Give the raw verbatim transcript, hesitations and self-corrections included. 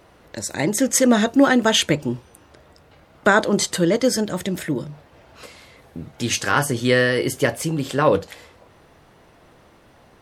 Das Einzelzimmer hat nur ein Waschbecken. Bad und Toilette sind auf dem Flur. Die Straße hier ist ja ziemlich laut.